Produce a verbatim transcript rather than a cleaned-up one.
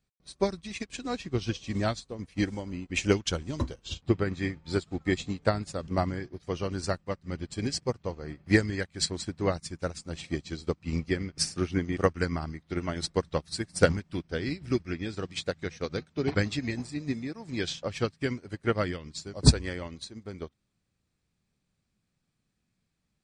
Sport dzisiaj przynosi korzyści miastom, firmom i myślę uczelniom też. Tu będzie zespół pieśni i tanca. Mamy utworzony zakład medycyny sportowej. Wiemy, jakie są sytuacje teraz na świecie z dopingiem, z różnymi problemami, które mają sportowcy. Chcemy tutaj w Lublinie zrobić taki ośrodek, który będzie między innymi również ośrodkiem wykrywającym, oceniającym. Będą